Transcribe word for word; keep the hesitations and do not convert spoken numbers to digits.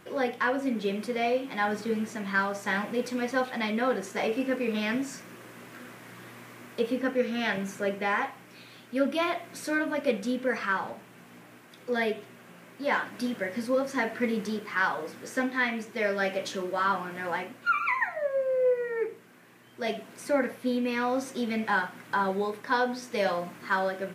Like, I was in gym today, and I was doing some howls silently to myself, and I noticed that if you cup your hands, if you cup your hands like that, you'll get sort of like a deeper howl. Like, yeah, deeper, because wolves have pretty deep howls, but sometimes they're like a chihuahua, and they're like, like, sort of females, even uh, uh, wolf cubs, they'll howl like a